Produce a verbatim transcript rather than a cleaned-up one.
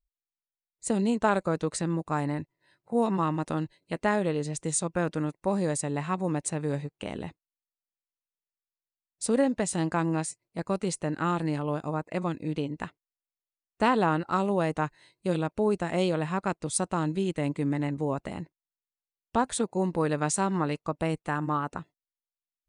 Se on niin tarkoituksenmukainen, huomaamaton ja täydellisesti sopeutunut pohjoiselle havumetsävyöhykkeelle. Sudenpesän kangas ja Kotisten aarnialue ovat Evon ydintä. Täällä on alueita, joilla puita ei ole hakattu sata viisikymmentä vuoteen. Paksu kumpuileva sammalikko peittää maata.